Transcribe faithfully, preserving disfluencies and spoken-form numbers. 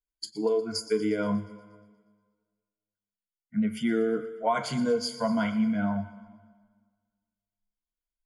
below this video. And if you're watching this from my email,